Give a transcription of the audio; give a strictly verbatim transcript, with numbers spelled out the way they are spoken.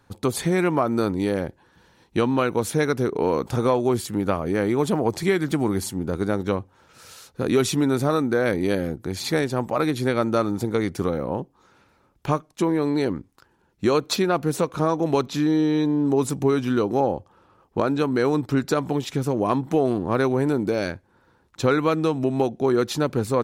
또 새해를 맞는 예 연말과 새해가 되, 어, 다가오고 있습니다. 예, 이거 참 어떻게 해야 될지 모르겠습니다. 그냥 저 열심히는 사는데 예, 그 시간이 참 빠르게 지나간다는 생각이 들어요. 박종영님, 여친 앞에서 강하고 멋진 모습 보여주려고 완전 매운 불짬뽕 시켜서 완뽕 하려고 했는데 절반도 못 먹고 여친 앞에서